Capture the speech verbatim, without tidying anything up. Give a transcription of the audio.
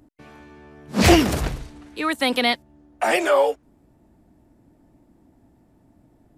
You were thinking it. I know.